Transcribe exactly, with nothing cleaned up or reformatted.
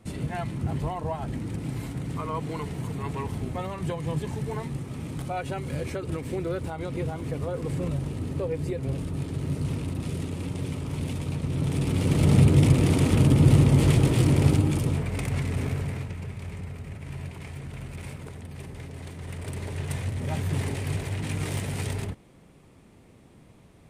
هنا امتحان راحت حالا بونم خودم بالا خوب من هم جام شناسی خوب بونم بعدشم شد لفون داده تامینات یه تامین کرده لفونه تا حفظیت بره